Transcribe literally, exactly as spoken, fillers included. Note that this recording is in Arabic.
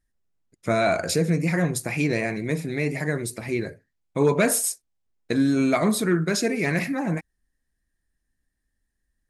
فشايف ان دي حاجه مستحيله، يعني مية في المية دي حاجه مستحيله. هو بس العنصر البشري، يعني احنا